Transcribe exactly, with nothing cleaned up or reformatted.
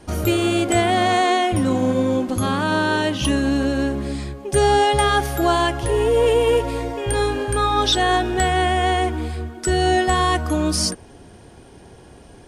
Fidèle ombrage de la foi qui ne ment jamais, de la constance.